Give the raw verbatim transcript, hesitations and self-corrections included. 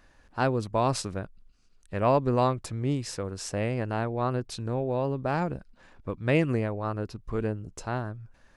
I was boss of it. It all belonged to me, so to say, and I wanted to know all about it. But mainly I wanted to put in the time.